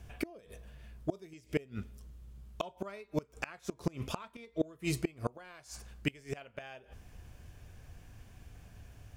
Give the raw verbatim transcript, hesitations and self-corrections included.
good. Whether he's been upright with actual clean pocket or if he's being harassed because he's had a bad